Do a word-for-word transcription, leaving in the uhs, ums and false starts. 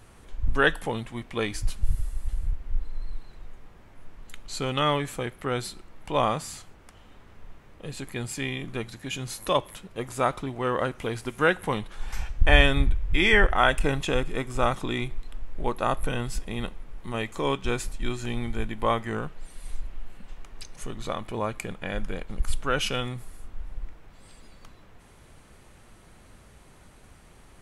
breakpoint we placed. So now if I press plus, as you can see, the execution stopped exactly where I placed the breakpoint. And here I can check exactly what happens in my code just using the debugger. For example, I can add an expression.